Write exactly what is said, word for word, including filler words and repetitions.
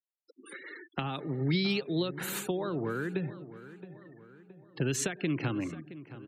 Uh, we look forward to the second coming.